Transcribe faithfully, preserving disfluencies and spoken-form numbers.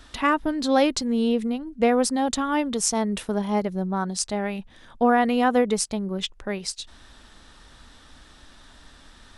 It happened late in the evening. There was no time to send for the head of the monastery or any other distinguished priest.